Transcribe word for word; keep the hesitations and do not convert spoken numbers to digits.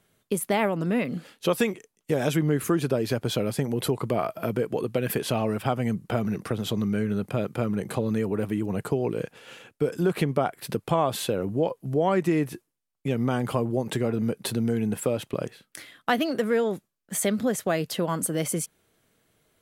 is there on the moon. So I think, yeah, as we move through today's episode, I think we'll talk about a bit what the benefits are of having a permanent presence on the moon and a per- permanent colony or whatever you want to call it. But looking back to the past, Sarah, what, why did you know mankind want to go to the, to the moon in the first place? I think the real simplest way to answer this is